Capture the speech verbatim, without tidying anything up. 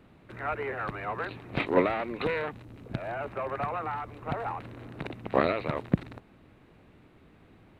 How do you hear me, over? Well, loud and clear. Yes, over dollar, loud and clear out. Well, that's out.